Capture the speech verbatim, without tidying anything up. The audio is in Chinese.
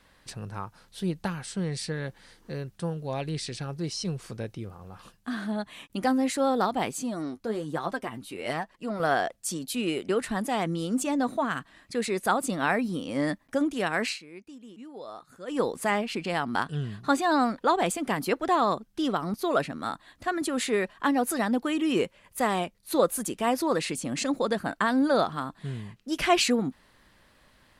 成它，所以大顺是呃中国历史上最幸福的帝王了。啊，你刚才说老百姓对尧的感觉，用了几句流传在民间的话，就是早井而饮，耕地而食，地利与我何有哉，是这样吧？嗯，好像老百姓感觉不到帝王做了什么，他们就是按照自然的规律在做自己该做的事情，生活得很安乐哈。嗯，一开始我们